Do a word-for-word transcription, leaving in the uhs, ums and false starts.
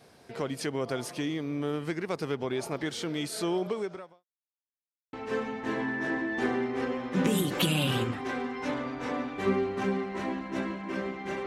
Koalicji Obywatelskiej wygrywa te wybory, jest na pierwszym miejscu. Były brawa. Big game.